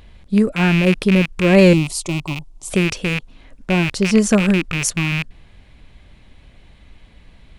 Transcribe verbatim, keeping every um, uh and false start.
"You are making a brave struggle," said he, "but it is a hopeless one."